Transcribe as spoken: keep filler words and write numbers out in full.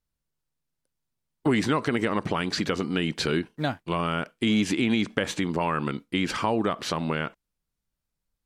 Well, he's not going to get on a plane because he doesn't need to. No. Like, he's in his best environment. He's holed up somewhere.